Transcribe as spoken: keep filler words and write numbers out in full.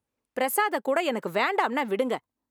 பிரசாத கூட எனக்கு வேண்டாம்னா விடுங்க.